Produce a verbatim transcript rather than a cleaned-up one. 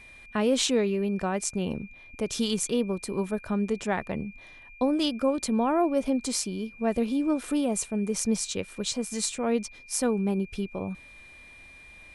I assure you in God's name that he is able to overcome the dragon. Only go tomorrow with him to see whether he will free us from this mischief which has destroyed so many people."